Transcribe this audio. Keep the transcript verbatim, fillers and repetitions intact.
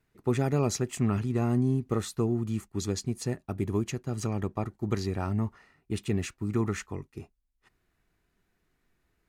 Požádala slečnu na hlídání, prostou dívku z vesnice, aby dvojčata vzala do parku brzy ráno, ještě než půjdou do školky.